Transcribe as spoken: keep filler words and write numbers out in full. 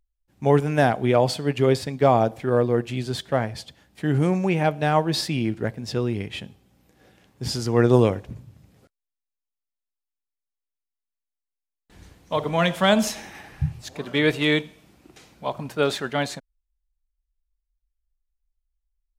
More than that, we also rejoice in God through our Lord Jesus Christ, through whom we have now received reconciliation. This is the word of the Lord. Well, good morning, friends. It's good to be with you. Welcome to those who are joining us.